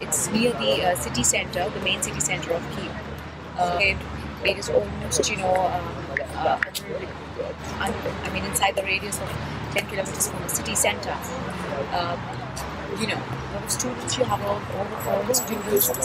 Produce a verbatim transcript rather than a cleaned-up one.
It's near the uh, city center, the main city center of Kyiv. Uh, it, it is almost, you know, um, uh, I mean, inside the radius of ten kilometers from the city center. Uh, you know, the students, you have all, all the foreign students.